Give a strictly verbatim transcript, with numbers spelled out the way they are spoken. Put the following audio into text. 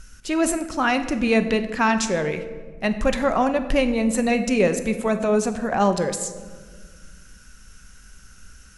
She was inclined to be a bit contrary, and put her own opinions and ideas before those of her elders.